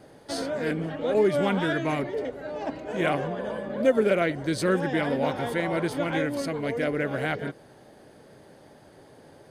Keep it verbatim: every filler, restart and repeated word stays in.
And always wondered about, you know, never that I deserved to be on the Walk of Fame. I just wondered if something like that would ever happen.